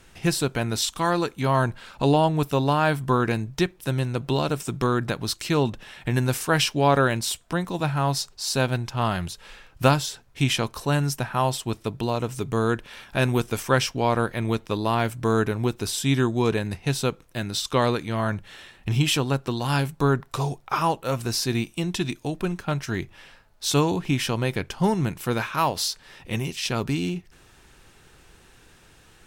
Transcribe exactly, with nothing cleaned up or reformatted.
hyssop and the scarlet yarn along with the live bird, and dip them in the blood of the bird that was killed, and in the fresh water, and sprinkle the house seven times. Thus he shall cleanse the house with the blood of the bird, and with the fresh water, and with the live bird, and with the cedar wood, and the hyssop, and the scarlet yarn. And he shall let the live bird go out of the city into the open country. So he shall make atonement for the house, and it shall be